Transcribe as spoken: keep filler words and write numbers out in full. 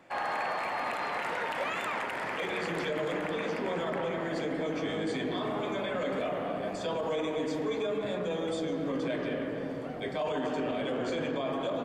Ladies and gentlemen, please join our players and coaches in honoring America and celebrating its freedom and those who protect it. The colors tonight are presented by the